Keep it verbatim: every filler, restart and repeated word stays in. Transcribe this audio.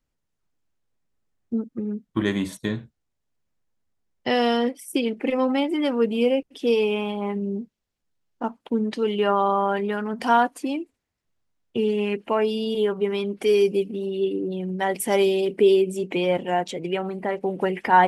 Mm, mm. Tu li hai visti? Eh, sì, il primo mese devo dire che mm, appunto li ho, li ho notati e poi ovviamente devi mm, alzare pesi per, cioè devi aumentare comunque il carico